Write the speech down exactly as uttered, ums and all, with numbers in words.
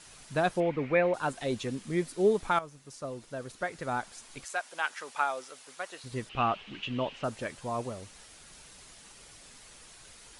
Therefore, the will, as agent, moves all the powers of the soul to their respective acts, except the natural powers of the vegetative part, which are not subject to our will.